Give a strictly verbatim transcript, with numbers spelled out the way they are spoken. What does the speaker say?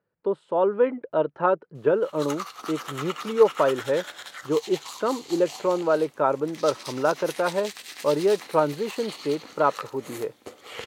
तो सॉल्वेंट अर्थात जल अणु एक न्यूक्लियोफाइल है जो इस कम इलेक्ट्रॉन वाले कार्बन पर हमला करता है और यह ट्रांजिशन स्टेट प्राप्त होती है।